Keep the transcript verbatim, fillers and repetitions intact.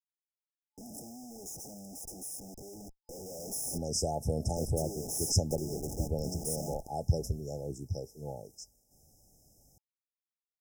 For myself, and in times where I can get somebody that would be willing to gamble, I play for the yellows, you play for the whites.